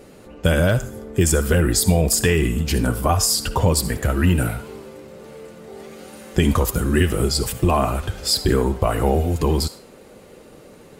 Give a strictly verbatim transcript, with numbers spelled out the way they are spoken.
The Earth is a very small stage in a vast cosmic arena. Think of the rivers of blood spilled by all those